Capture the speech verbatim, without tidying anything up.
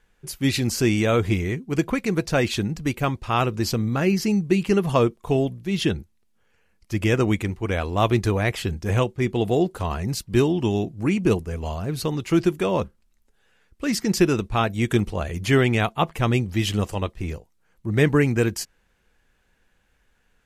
It's Vision C E O here with a quick invitation to become part of this amazing beacon of hope called Vision. Together we can put our love into action to help people of all kinds build or rebuild their lives on the truth of God. Please consider the part you can play during our upcoming Visionathon appeal, remembering that it's